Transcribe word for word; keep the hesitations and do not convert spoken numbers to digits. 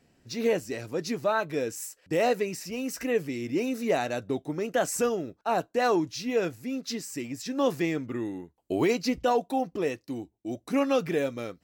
de reserva de vagas devem se inscrever e enviar a documentação até o dia vinte e seis de novembro. O edital completo, o cronograma